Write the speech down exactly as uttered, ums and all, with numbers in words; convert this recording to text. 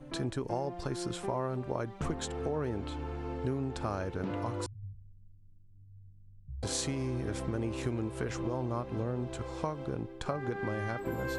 into all places far and wide, twixt Orient, noontide, and Occident, to see if many human fish will not learn to hug and tug at my happiness.